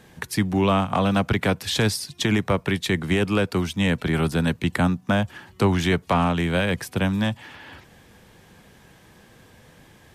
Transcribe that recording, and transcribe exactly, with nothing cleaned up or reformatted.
cibula, ale napríklad šesť čili papričiek v jedle, to už nie je prirodzené pikantné, to už je pálivé extrémne.